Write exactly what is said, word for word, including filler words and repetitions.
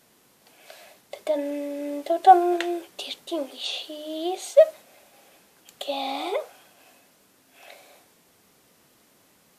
Tadam, tadam, thirteen wishes. Okay.